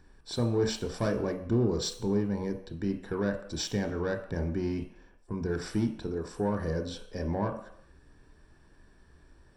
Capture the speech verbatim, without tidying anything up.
Some wish to fight like duelists, believing it to be correct to stand erect and be, from their feet to their foreheads, a mark